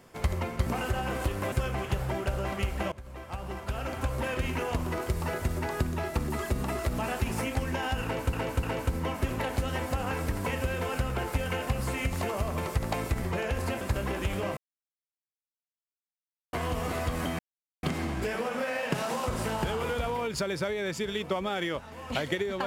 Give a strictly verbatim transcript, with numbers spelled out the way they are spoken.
Les sabía decir Lito a Mario, al querido